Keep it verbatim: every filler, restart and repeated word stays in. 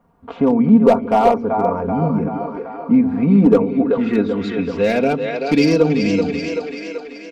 tinham ido à casa de Maria e viram o que Jesus fizera, creram nele.